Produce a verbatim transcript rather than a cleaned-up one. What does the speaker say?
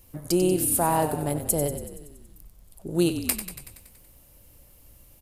defragmented, weak.